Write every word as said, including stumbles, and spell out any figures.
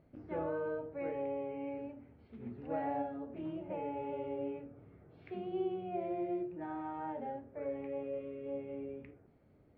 So brave, she's well behaved, she is not afraid.